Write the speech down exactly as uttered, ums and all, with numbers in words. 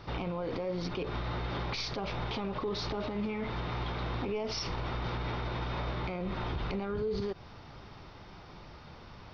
and what it does is get stuff, chemical stuff in here, I guess, and it never loses it.